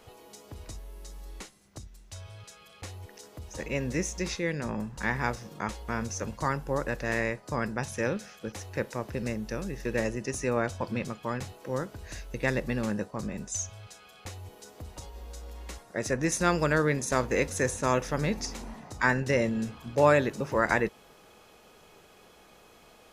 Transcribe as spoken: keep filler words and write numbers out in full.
So in this dish here now, I have um, some corn pork that I corned myself with pepper, pimento. If you guys need to see how I make my corn pork, you can let me know in the comments. Right, so this now I'm going to rinse off the excess salt from it and then boil it before I add it.